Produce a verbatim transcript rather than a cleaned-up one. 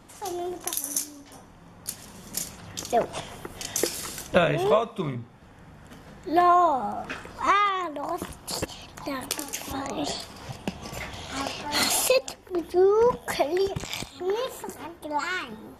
זהו. די, יש לך עוד תומים. לא. אה, לא רציתי להרגיש דברים. עשיתי בדיוק כלי להכניס רגליים.